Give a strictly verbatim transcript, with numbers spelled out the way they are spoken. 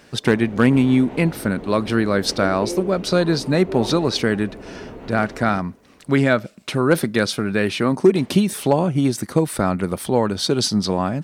Illustrated, bringing you infinite luxury lifestyles. The website is naples illustrated dot com. We have terrific guests for today's show, including Keith Flaugh. He is the co-founder of the Florida Citizens Alliance.